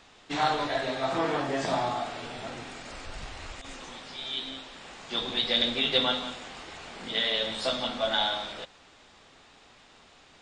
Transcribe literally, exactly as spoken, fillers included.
Halo kalian lapor luar biasa. Joko bejalan diri teman, musamman pada